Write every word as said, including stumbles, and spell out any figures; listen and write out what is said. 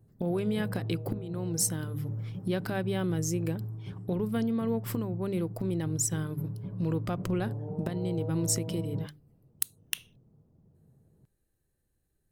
ow'emyaka ekkumi n'omusanvu yakaabye amaziga oluvannyuma lw'okufuna obubonero kkumi na musanvu mu lupapula banne ne bamusekerera.